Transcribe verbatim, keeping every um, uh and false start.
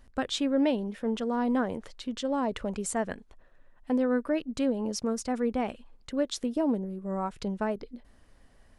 but she remained from July ninth to July twenty-seventh, and there were great doings most every day, to which the yeomanry were oft invited.